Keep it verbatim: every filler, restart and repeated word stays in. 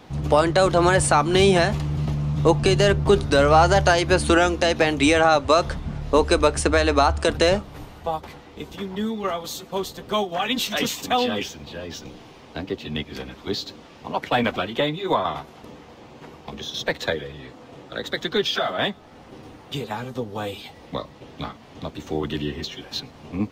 Point out हमारे सामने ही है। ओके, इधर कुछ दरवाज़ा टाइप है, सुरंग टाइप, एंड हियर है बक। ओके, बक से पहले बात करते हैं। Buck, if you knew where I was supposed to go, why didn't you Jason, just tell Jason, me? Jason, Jason, don't get your knickers in a twist. I'm not playing the bloody game you are. I'm just a spectator here. I expect a good show, eh? Get out of the way. Well, no, not before we give you a history lesson. Hmm?